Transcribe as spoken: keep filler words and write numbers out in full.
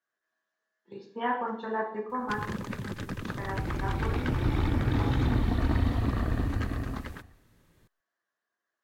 Tristea kontsolatzeko makina garatutakoen irudia.